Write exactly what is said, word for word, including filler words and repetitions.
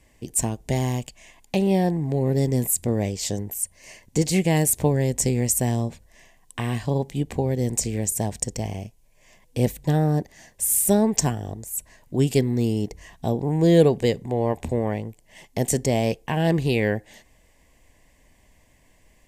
Talk back, and morning inspirations. Did you guys pour into yourself? I hope you poured into yourself today. If not, sometimes we can need a little bit more pouring. And today I'm here